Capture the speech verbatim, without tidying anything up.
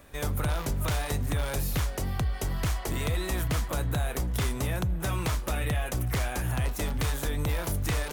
Не пропадешь, ей лишь бы подарки, нет дома порядка, а тебе же не в те.